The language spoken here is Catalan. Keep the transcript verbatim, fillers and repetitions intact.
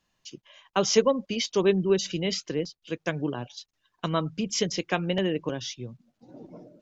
Al segon pis trobem dues finestres rectangulars, amb ampit sense cap mena de decoració.